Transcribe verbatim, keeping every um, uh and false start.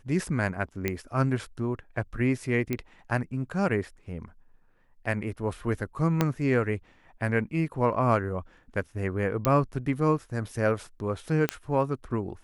this man at least understood, appreciated, and encouraged him, and it was with a common theory and an equal ardor that they were about to devote themselves to a search for the truth.